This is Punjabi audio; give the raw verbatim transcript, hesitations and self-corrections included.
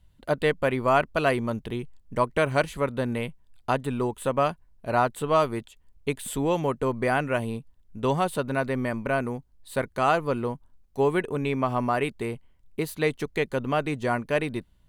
ਅਤੇ ਪਰਿਵਾਰ ਭਲਾਈ ਮੰਤਰੀ ਡਾਕਟਰ ਹਰਸ਼ ਵਰਧਨ ਨੇ ਅੱਜ ਲੋਕ ਸਭਾ, ਰਾਜ ਸਭਾ ਵਿੱਚ ਇੱਕ ਸੁਓ ਮੋਟੋ ਬਿਆਨ ਰਾਹੀਂ ਦੋਹਾਂ ਸਦਨਾਂ ਦੇ ਮੈਂਬਰਾਂ ਨੂੰ ਸਰਕਾਰ ਵੱਲੋਂ ਕੋਵਿਡ ਉੱਨੀ ਮਹਾਮਾਰੀ ਤੇ ਇਸ ਲਈ ਚੁੱਕੇ ਕਦਮਾਂ ਦੀ ਜਾਣਕਾਰੀ ਦਿੱਤੀ।